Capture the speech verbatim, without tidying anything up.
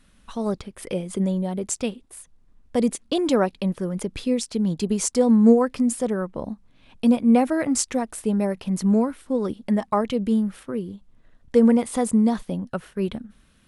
politics is in the United States, but its indirect influence appears to me to be still more considerable, and it never instructs the Americans more fully in the art of being free than when it says nothing of freedom.